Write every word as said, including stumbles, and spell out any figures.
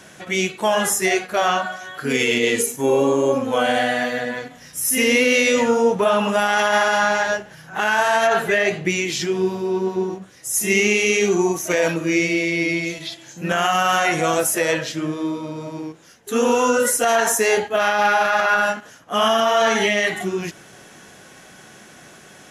Puis conséquent, Christ pour moi. Si ou bamrad avec bijoux, si ou femme riche, nan yon seul jour. Tout ça c'est pas en rien toujours.